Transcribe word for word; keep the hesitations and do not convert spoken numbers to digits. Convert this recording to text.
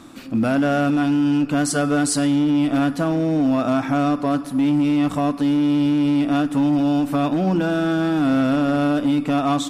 بلى من كسب سيئة وأحاطت به خطيئته فأولئك أصحاب